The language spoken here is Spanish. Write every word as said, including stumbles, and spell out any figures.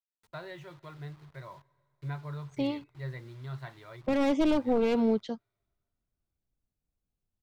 Está de hecho actualmente, pero me acuerdo que sí, desde niño salió. Y pero ese lo jugué mucho.